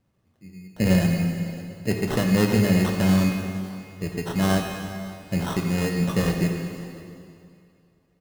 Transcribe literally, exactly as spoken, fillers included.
And if it's unnerving, understand. If it's not, then submit and set it.